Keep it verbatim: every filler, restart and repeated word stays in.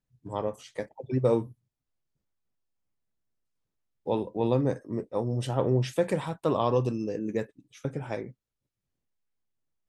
ما اعرفش، كانت حاجه غريبه قوي. والله والله ما م- او مش ع- ومش فاكر حتى الاعراض اللي اللي جات لي، مش فاكر حاجه.